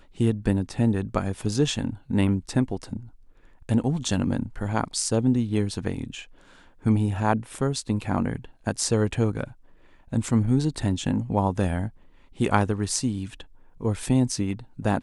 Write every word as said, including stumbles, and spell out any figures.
He had been attended by a physician named Templeton, an old gentleman perhaps seventy years of age, whom he had first encountered at Saratoga, and from whose attention, while there, he either received or fancied that